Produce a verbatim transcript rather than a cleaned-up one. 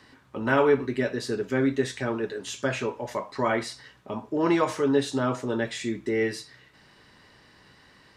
are now able to get this at a very discounted and special offer price. I'm only offering this now for the next few days.